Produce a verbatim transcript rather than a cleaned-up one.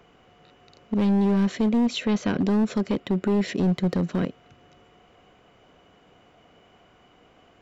When you are feeling stressed out, don't forget to breathe into the void.